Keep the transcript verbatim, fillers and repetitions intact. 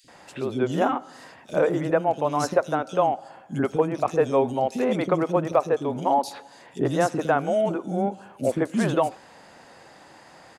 chose de bien. Euh, évidemment, pendant un certain temps, le produit par tête va augmenter, mais comme le produit par tête augmente, eh bien, c'est un monde où on fait plus d'enfants.